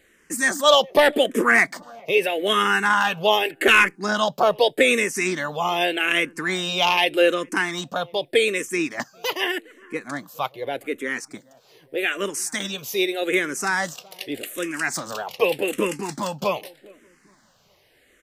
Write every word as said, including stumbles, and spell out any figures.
It's this little purple prick. He's a one-eyed, one-cocked little purple penis eater. One-eyed, three-eyed little tiny purple penis eater. Get in the ring, fuck, you're about to get your ass kicked. We got a little stadium seating over here on the sides. You can fling the wrestlers around. Boom, boom, boom, boom, boom, boom.